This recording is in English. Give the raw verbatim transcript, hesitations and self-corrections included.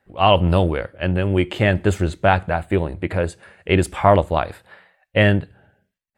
out of nowhere. And then we can't disrespect that feeling because it is part of life. And